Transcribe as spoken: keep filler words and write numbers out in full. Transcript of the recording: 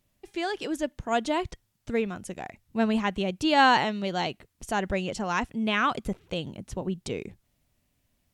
I feel like it was a project three months ago when we had the idea and we like started bringing it to life. Now it's a thing. It's what we do.